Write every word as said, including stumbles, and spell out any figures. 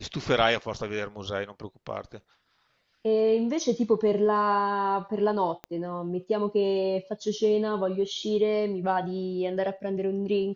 Ti stuferai a forza di vedere musei, non preoccuparti. E invece tipo per la, per la notte, no? Mettiamo che faccio cena, voglio uscire, mi va di andare a prendere un drink,